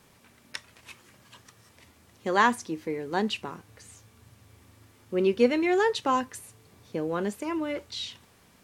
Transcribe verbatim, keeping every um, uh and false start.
He'll ask you for your lunchbox. When you give him your lunchbox, he'll want a sandwich.